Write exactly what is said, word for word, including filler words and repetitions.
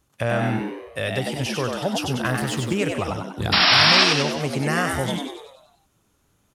Um, uh, dat je een soort handschoen aankrijgt, een soort berenklauw. Ja. Waarmee je nog met je nagels